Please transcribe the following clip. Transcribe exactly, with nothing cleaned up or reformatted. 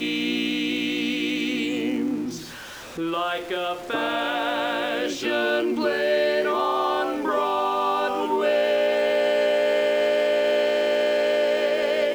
like a fashion plate on Broadway.